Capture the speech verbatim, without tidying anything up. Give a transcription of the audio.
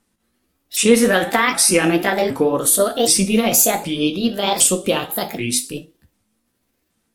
Scese dal taxi a metà del corso e si diresse a piedi verso piazza Crispi.